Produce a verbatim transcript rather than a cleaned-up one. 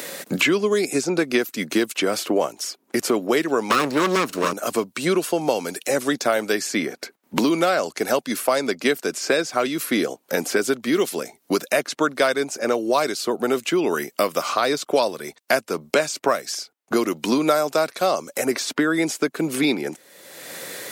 Jewelry isn't a gift you give just once. It's a way to remind your loved one of a beautiful moment every time they see it. Blue Nile can help you find the gift that says how you feel and says it beautifully, with expert guidance and a wide assortment of jewelry of the highest quality at the best price. Go to Blue Nile dot com and experience the convenience.